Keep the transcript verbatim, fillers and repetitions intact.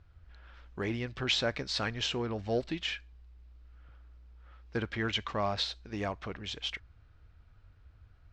radian per second sinusoidal voltage that appears across the output resistor.